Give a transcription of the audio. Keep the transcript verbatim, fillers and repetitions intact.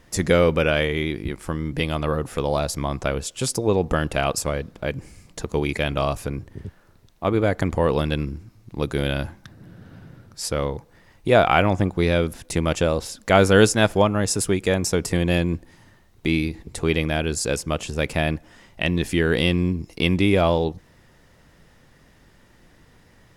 to go, but I, from being on the road for the last month, I was just a little burnt out, so I I took a weekend off, and I'll be back in Portland and Laguna. So, yeah, I don't think we have too much else. Guys, there is an F one race this weekend, so tune in. Be tweeting that as, as much as I can. And if you're in Indy, I'll